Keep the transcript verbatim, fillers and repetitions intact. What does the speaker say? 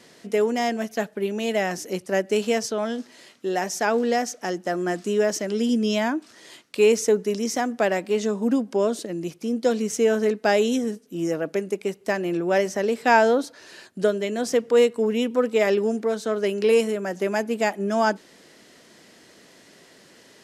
Una de nuestras primeras estrategias son las aulas alternativas en línea, que se utilizan para aquellos grupos en distintos liceos del país y de repente que están en lugares alejados, donde no se puede cubrir porque algún profesor de inglés, de matemática, no ha